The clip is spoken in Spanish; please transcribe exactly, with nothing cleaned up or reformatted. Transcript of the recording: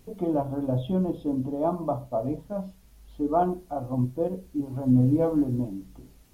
que las relaciones entre ambas parejas se van a romper irremediablemente.